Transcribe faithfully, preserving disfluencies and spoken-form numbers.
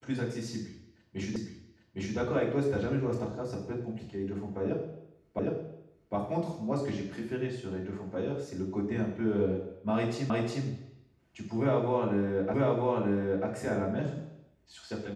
plus accessible. Mais je suis, mais je suis d'accord avec toi, si tu n'as jamais joué à StarCraft, ça peut être compliqué. Age of Empires. Par contre, moi, ce que j'ai préféré sur Age of Empires, c'est le côté un peu euh, maritime. maritime. Tu pouvais avoir, le, avoir le accès à la mer sur certaines